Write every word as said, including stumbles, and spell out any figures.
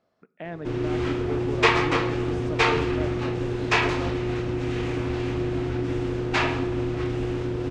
Elmegyünk rá, hogy bolygóra, vissza,